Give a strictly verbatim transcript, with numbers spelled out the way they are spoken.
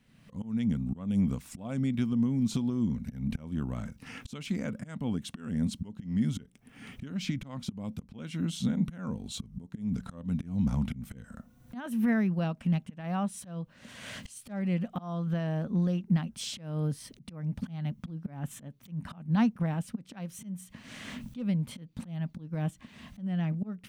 owning and running the Fly Me to the Moon Saloon in Telluride, so she had ample experience booking music. Here she talks about the pleasures and perils of booking the Carbondale Mountain Fair. I was very well connected. I also started all the late night shows during Planet Bluegrass, a thing called Nightgrass, which I've since given to Planet Bluegrass. And then I worked